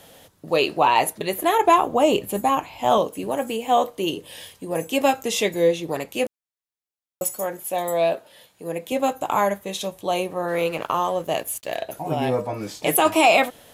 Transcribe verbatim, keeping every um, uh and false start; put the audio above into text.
weight-wise. But it's not about weight. It's about health. You want to be healthy. You want to give up the sugars. You want to give up corn syrup. You want to give up the artificial flavoring and all of that stuff. I want to give up on this. It's okay. Every